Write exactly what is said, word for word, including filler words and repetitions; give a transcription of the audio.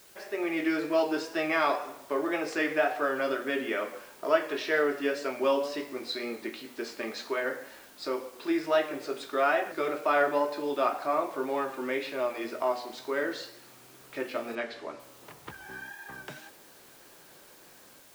Next thing we need to do is weld this thing out, but we're going to save that for another video. I'd like to share with you some weld sequencing to keep this thing square. So please like and subscribe. Go to fireball tool dot com for more information on these awesome squares. Catch you on the next one.